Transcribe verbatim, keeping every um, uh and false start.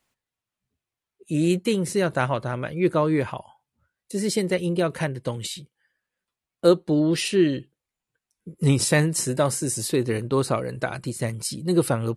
一定是要打好打满，越高越好，这是现在应该要看的东西，而不是你三十到四十岁的人多少人打第三剂，那个反而